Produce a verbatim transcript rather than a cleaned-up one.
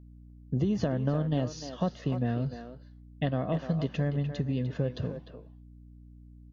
These are known as hot females and are often determined to be infertile.